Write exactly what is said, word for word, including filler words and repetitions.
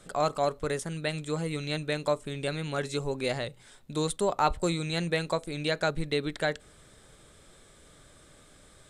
और corporation bank जो है यूनियन बैंक ऑफ इंडिया में मर्ज हो गया है। दोस्तों आपको यूनियन बैंक ऑफ इंडिया का भी डेबिट कार्ड